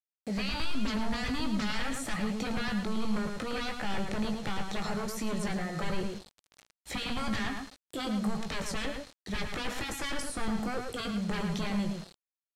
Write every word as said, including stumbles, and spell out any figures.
जिन्नाले बाल साहित्यमा दुई लोकप्रिय काल्पनिक पात्रहरू सिर्जना गरे, फेलुदा एक गुप्तचर र प्रोफेसर सोनको एक वैज्ञानिक।